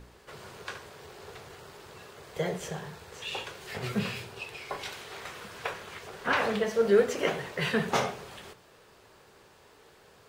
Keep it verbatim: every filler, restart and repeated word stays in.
Dead silence. All right, I guess we'll do it together.